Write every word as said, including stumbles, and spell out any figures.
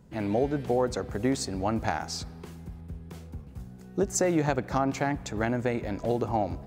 and molded boards are produced in one pass. Let's say you have a contract to renovate an old home